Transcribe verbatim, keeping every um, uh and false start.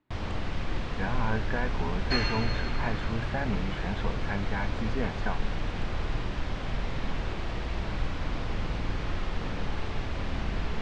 然而该国最终只派出三名选手参加击剑项目。